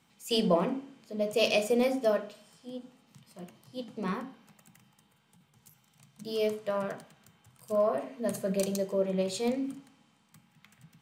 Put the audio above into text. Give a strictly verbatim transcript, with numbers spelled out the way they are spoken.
C bond. So let's say S N S dot heat sorry heat map df dot core, that's for getting the correlation,